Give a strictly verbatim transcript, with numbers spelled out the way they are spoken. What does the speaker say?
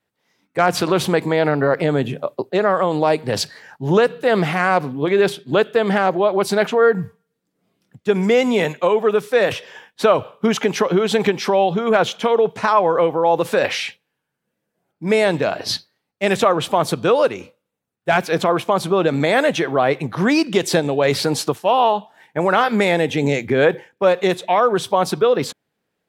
God said, let's make man under our image, in our own likeness. Let them have, look at this, let them have what? What's the next word? Dominion over the fish. So who's control, who's in control? Who has total power over all the fish? Man does. And it's our responsibility. That's, it's our responsibility to manage it right. And greed gets in the way since the fall, and we're not managing it good, but it's our responsibility.